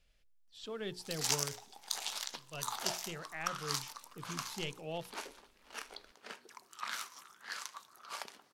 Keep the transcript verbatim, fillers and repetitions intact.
sort of it's their worth, but it's their average if you take all